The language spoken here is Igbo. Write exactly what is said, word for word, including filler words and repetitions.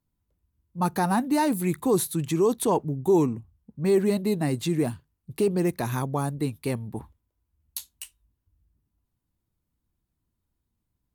maka na ndị Ivory Coast jiri otu ọkpụ goolu merie ndị Naịjirịa nke mere ka ha gbaa ndị nke mbụ.